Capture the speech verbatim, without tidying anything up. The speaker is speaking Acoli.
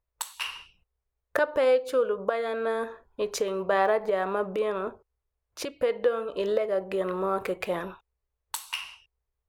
Ka pe iculo banyana i ceng baraja ma bino ci pe dong ilega gin mo keken.